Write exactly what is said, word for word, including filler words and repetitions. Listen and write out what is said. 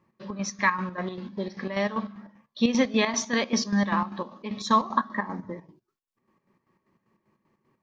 alcuni scandali del clero, chiese di essere esonerato e ciò accadde.